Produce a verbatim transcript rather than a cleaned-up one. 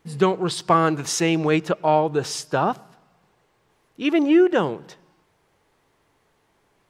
don't respond the same way to all this stuff. Even you don't.